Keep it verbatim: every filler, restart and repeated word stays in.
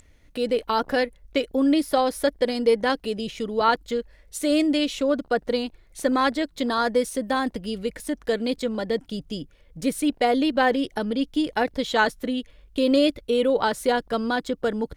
दे द्हाके दे आखर ते उन्नी सौ सत्तरें दे द्हाके दी शुरुआत च सेन दे शोधपत्रें समाजक चुनाऽ दे सिद्धांत गी विकसत करने च मदद कीती, जिस्सी पैह्‌ली बारी अमरीकी अर्थशास्त्री केनेथ एरो आसेआ कम्मा च प्रमुखता दित्ती गेई।